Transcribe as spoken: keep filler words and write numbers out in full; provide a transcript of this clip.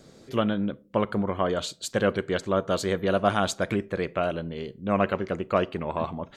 Tällainen palkkamurhaaja stereotypiasta laitetaan siihen vielä vähän sitä glitteriä päälle, niin ne on aika pitkälti kaikki nuo hahmot.